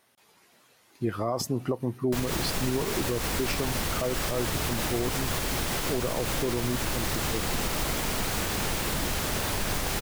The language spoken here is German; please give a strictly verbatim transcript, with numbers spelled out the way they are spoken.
Die Rasenglockenblume ist nur über frischem, kalkhaltigem Boden oder auf Dolomit anzutreffen.